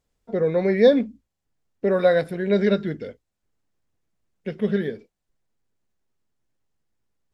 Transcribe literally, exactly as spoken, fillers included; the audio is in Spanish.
pero no muy bien, pero la gasolina es gratuita. ¿Qué escogerías?